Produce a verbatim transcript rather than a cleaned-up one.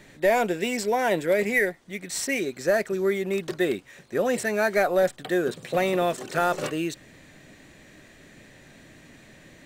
down to these lines right here, you can see exactly where you need to be. The only thing I got left to do is plane off the top of these.